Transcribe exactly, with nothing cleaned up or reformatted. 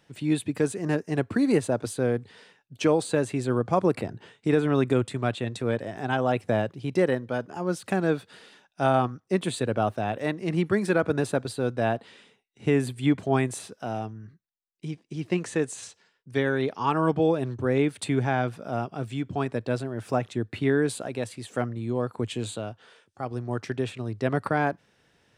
confused because in a in a previous episode, Joel says he's a Republican. He doesn't really go too much into it, and I like that he didn't, but I was kind of um, interested about that. And and he brings it up in this episode that his viewpoints, um, he he thinks it's very honorable and brave to have uh, a viewpoint that doesn't reflect your peers. I guess he's from New York, which is uh, probably more traditionally Democrat.